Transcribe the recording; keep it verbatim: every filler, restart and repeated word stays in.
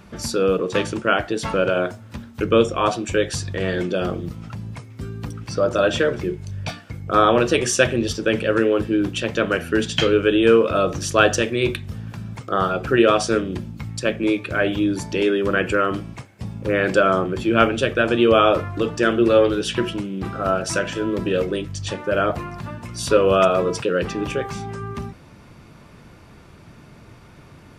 so it'll take some practice, but uh, they're both awesome tricks, and um, so I thought I'd share it with you. Uh, I want to take a second just to thank everyone who checked out my first tutorial video of the slide technique. Uh, pretty awesome technique I use daily when I drum. And um, if you haven't checked that video out, look down below in the description uh, section. There'll be a link to check that out. So uh, let's get right to the tricks.